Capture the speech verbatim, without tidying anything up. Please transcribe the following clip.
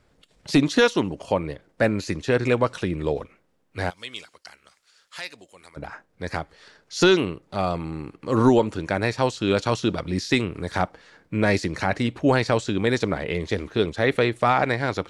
สินเชื่อส่วนบุคคลเนี่ยเป็นสินเชื่อที่เรียกว่า clean loan นะฮะไม่มีหลักประกันเนาะให้กับบุคคลธรรมดานะครับซึ่งรวมถึงการให้เช่าซื้อและเช่าซื้อแบบ leasing นะครับในสินค้าที่ผู้ให้เช่าซื้อไม่ได้จำหน่ายเองเช่นเครื่องใช้ไฟฟ้าในห้างสรรพ